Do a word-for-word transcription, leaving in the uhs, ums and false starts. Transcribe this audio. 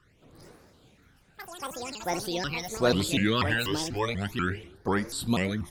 Glad to see you. Glad to see you. Glad to see you. Glad to see you. This morning, I hear bright smiling